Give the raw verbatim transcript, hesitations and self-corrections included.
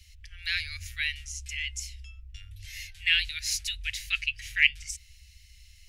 And now your friend's dead. Now your stupid fucking friend is